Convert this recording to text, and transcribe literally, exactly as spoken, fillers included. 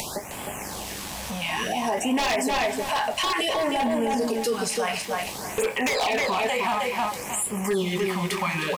Yeah, di na di na. Apparently all London is a good toilet. They have really cool toilet.